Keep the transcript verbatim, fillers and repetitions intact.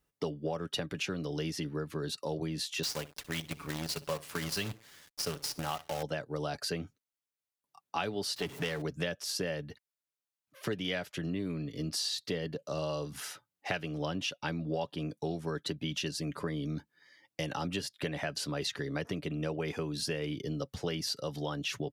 the water temperature in the lazy river is always just like three degrees above freezing, so it's not all that relaxing. I will stick there. With that said, for the afternoon, instead of having lunch, I'm walking over to Beaches and Cream, and I'm just going to have some ice cream. I think in no way Jose, in the place of lunch, will